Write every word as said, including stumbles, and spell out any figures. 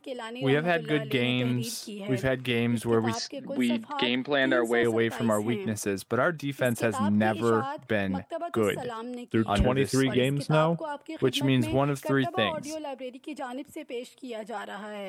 We have had good games. We've had games where we we game planned our way away from our weaknesses, but our defense has never been good. Through twenty-three games now, which means one of three things.